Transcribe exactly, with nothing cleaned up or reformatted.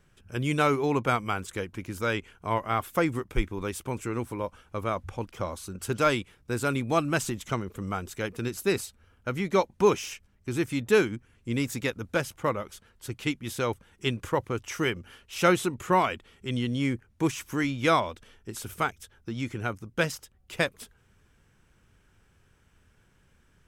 And you know all about Manscaped because they are our favourite people. They sponsor an awful lot of our podcasts. And today, there's only one message coming from Manscaped, and it's this. Have you got bush? Because if you do, you need to get the best products to keep yourself in proper trim. Show some pride in your new bush-free yard. It's a fact that you can have the best kept